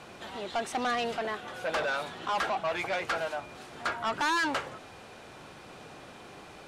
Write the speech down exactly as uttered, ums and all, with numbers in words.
Okay, pagsamahin ko na. Isa na lang? Opo. Sorry guys, isa na lang. O, Kang.